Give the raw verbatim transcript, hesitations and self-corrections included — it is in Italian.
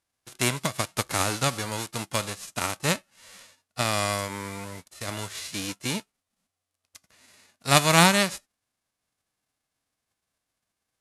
il tempo, ha fatto caldo, abbiamo avuto un po' d'estate, um, siamo usciti. Lavorare